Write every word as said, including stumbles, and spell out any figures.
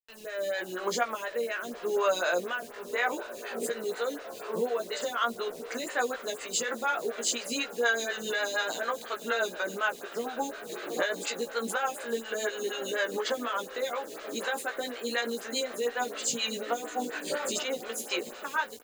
ال المجمّع هذايا عنده ماركة نتاعو في النزل، هو ديجا عنده ثلاثة وثنة في جربة وباش يزيد ال un autre club الماركة جومبو آآ باش تنضاف لل لل للمجمّع نتاعو إضافةً إلى نزلين زادا باش ينضافوا في جهة مسكير.